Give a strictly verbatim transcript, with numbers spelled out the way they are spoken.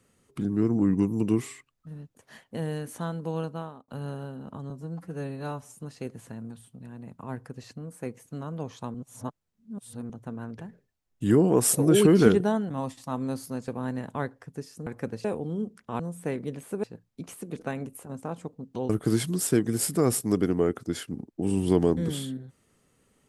Bilmiyorum, uygun mudur? Evet. Ee, sen bu arada e, anladığım kadarıyla aslında şey de sevmiyorsun. Yani arkadaşının sevgisinden de hoşlanmıyorsun da temelde. Yo, aslında O şöyle. ikiliden mi hoşlanmıyorsun acaba? Hani arkadaşın arkadaşı, ve onun ardının sevgilisi ve ikisi birden gitse mesela çok mutlu olur. Arkadaşımın sevgilisi de aslında benim arkadaşım uzun zamandır. Hmm.